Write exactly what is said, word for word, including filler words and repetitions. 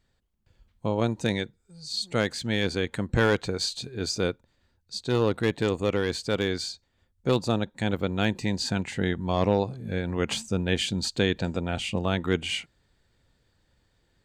Well, one thing that strikes me as a comparatist is that still a great deal of literary studies builds on a kind of a nineteenth century model in which the nation state and the national language